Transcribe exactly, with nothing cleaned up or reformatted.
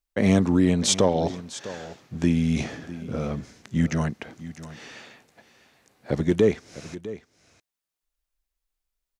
and reinstall the uh, U-joint. Have a good day. Have a good day.